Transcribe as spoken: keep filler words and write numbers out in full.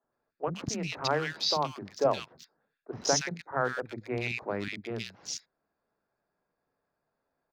Once Once the the entire entire stock stock is is dealt, dealt, the the second second part part of of the the gameplay gameplay begins. begins.